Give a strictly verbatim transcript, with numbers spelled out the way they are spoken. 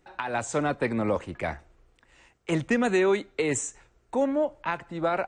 A la zona tecnológica. El tema de hoy es cómo activar